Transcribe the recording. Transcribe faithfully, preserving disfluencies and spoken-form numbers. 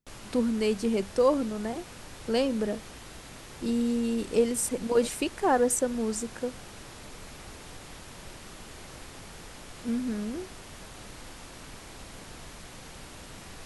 turnê de retorno, né? Lembra? E eles modificaram essa música. Uhum.